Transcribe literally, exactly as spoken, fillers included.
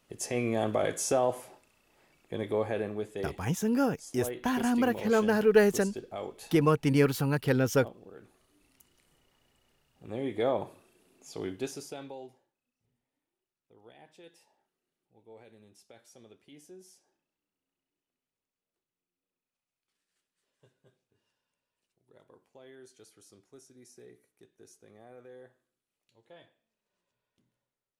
It's hanging on by itself. I'm going to go ahead and with a तपाईसँग यस्ता राम्रा खेलौनाहरू रहेछन् के म तिनीहरूसँग खेल्न सक्छु? And there you go. So we've disassembled the ratchet. We'll go ahead and inspect some of the pieces. We'll grab our pliers just for simplicity's sake. Get this thing out of there. Okay.